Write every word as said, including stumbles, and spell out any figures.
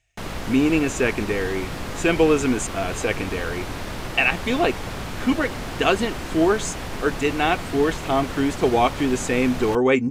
Meaning is secondary, symbolism is uh, secondary, and I feel like Kubrick doesn't force, or did not force Tom Cruise to walk through the same doorway.